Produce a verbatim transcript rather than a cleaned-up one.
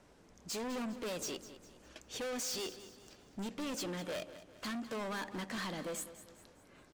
じゅうよんページ、表紙にページまで担当は中原です。